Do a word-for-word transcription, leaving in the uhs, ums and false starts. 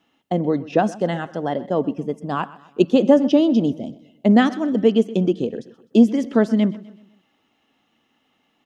And we're just going to have to let it go because it's not, it, can't, it doesn't change anything. And that's one of the biggest indicators. Is this person in